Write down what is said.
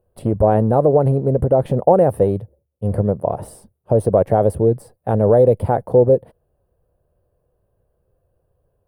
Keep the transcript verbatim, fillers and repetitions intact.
to you by another One Heat Minute production on our feed, Income Advice, hosted by Travis Woods, our narrator Kat Corbett,